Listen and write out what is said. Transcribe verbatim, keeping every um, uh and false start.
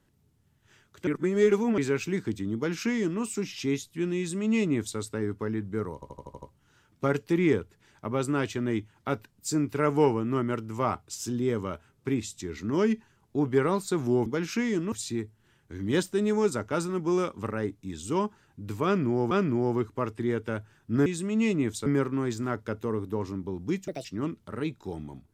К тому произошли хоть и небольшие, но существенные изменения в составе Политбюро. Портрет, обозначенный от центрового номер два слева престижной, убирался в большие, но все. Вместо него заказано было в райизо два новых портрета, на изменения в номерной знак которых должен был быть уточнен райкомом.